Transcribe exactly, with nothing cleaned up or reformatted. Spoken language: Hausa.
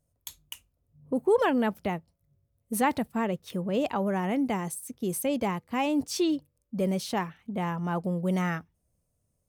Hukumar NAFDAC za ta fara kewaye a wuraren da suke sai da kayan ci da na sha da magunguna.